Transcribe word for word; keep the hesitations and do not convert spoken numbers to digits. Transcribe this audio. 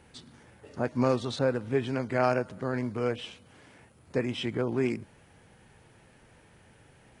Like Moses had a vision of God at the burning bush that he should go lead.